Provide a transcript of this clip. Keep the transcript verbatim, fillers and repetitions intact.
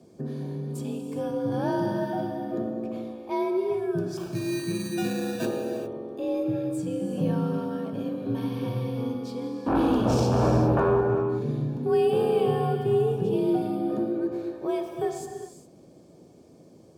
Take a look and you'll see into your imagination. We'll begin with the